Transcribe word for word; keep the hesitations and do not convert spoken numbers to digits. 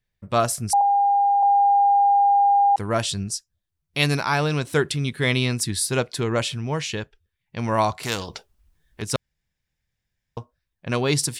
bus and the Russians, and an island with thirteen Ukrainians who stood up to a Russian warship and were all killed. It's all and a waste of